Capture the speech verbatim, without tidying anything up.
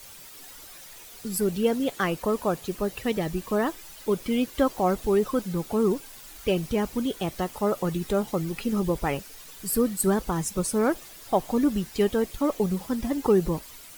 যদি আমি আয়কৰ কৰ্তৃপক্ষই দাবী কৰা অতিৰিক্ত কৰ পৰিশোধ নকৰোঁ, তেন্তে আপুনি এটা কৰ অডিটৰ সন্মুখীন হ'ব পাৰে, য'ত যোৱা পাঁচ বছৰৰ সকলো বিত্তীয় তথ্যৰ অনুসন্ধান কৰিব।